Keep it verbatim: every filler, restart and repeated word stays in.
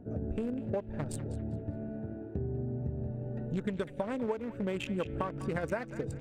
a PIN or password. You can define what information your proxy has access to.